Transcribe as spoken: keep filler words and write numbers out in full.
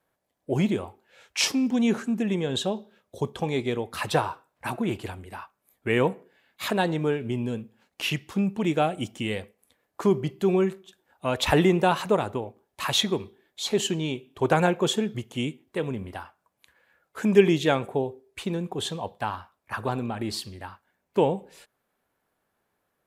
오히려 충분히 흔들리면서 고통에게로 가자라고 얘기를 합니다. 왜요? 하나님을 믿는 깊은 뿌리가 있기에 그 밑둥을 잘린다 하더라도 다시금 새순이 돋아날 것을 믿기 때문입니다. 흔들리지 않고 피는 꽃은 없다라고 하는 말이 있습니다. 또